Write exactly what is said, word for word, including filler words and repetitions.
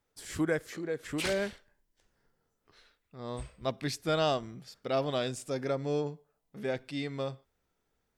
Všude, všude, všude. No, napište nám zprávu na Instagramu, v jakým